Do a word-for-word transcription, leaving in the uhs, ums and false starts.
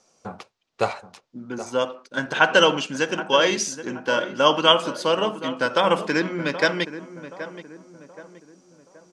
تحت. بالظبط، انت حتى لو مش مذاكر كويس، انت لو بتعرف تتصرف انت هتعرف تلم كم